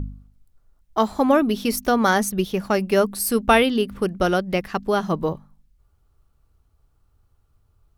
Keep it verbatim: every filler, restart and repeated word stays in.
অসমৰ বিশিষ্ট মাছ বিশেষজ্ঞক ছুপাৰী লীগ ফুটবলত দেখা পোৱা হ'ব